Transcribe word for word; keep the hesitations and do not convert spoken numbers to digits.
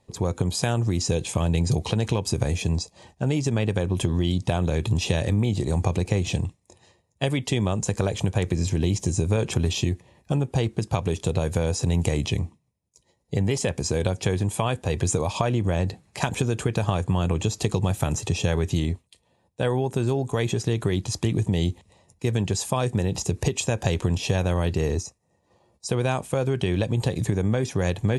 work on sound research findings or clinical observations, and these are made available to read, download and share immediately on publication. Every two months a collection of papers is released as a virtual issue, and the papers published are diverse and engaging. In this episode I've chosen five papers that were highly read, captured the Twitter hive mind or just tickled my fancy to share with you. Their authors all graciously agreed to speak with me, given just five minutes to pitch their paper and share their ideas. So without further ado, let me take you through the most read, most